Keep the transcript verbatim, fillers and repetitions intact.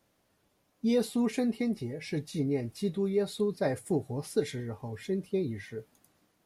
耶稣升天节是纪念基督耶稣在复活四十日后升天一事。